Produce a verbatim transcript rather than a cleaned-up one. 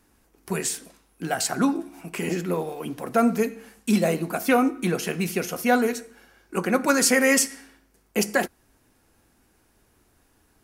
Pues la salud, que es lo importante, y la educación y los servicios sociales. Lo que no puede ser es esta